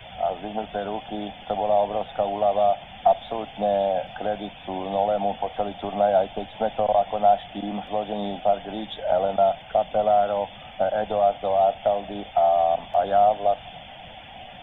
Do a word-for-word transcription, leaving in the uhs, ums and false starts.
a zdvihnúť ruky, to bola obrovská úľava. Absolútne kredit sú Nolému po celý turnaj, aj keď sme to ako náš tým zložení Park Ridge, Elena Capellaro, Eduardo Artaldi a, a ja vlastne